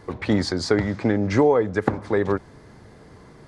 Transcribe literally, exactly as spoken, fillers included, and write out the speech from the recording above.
pieces so you can enjoy different flavors.